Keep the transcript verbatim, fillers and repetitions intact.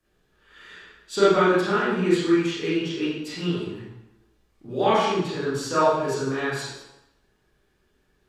So by the time he has reached age eighteen, Washington himself has amassed